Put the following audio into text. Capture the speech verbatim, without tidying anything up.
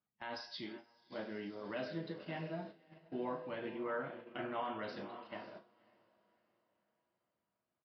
as to whether you're a resident of Canada or whether you are a non-resident of Canada.